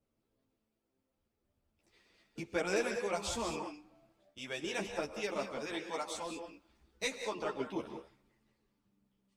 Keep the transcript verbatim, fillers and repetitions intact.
Y perder el corazón y venir a esta tierra a perder el corazón es contracultura.